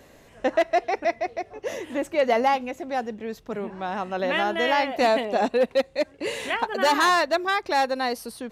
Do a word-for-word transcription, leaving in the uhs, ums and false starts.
Det skrev jag länge sedan vi hade brus på rummet, Hanna-Lena. Det längtar jag efter. Det här, de här kläderna är så super.